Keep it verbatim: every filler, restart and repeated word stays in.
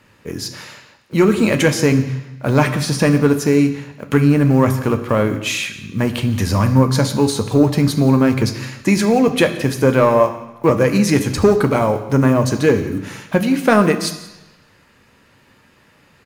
is. You're looking at addressing a lack of sustainability, bringing in a more ethical approach, making design more accessible, supporting smaller makers. These are all objectives that are, well, they're easier to talk about than they are to do. Have you found it's